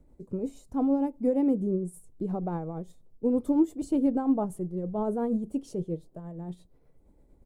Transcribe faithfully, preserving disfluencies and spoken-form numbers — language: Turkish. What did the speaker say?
çıkmış. Tam olarak göremediğimiz bir haber var. Unutulmuş bir şehirden bahsediliyor. Bazen yitik şehir derler.